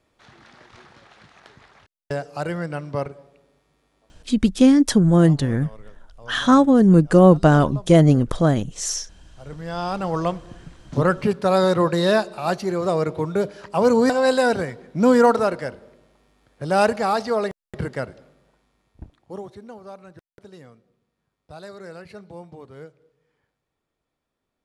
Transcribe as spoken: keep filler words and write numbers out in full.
He began to wonder how one would go about getting a place. தலைவர் election போகும்போது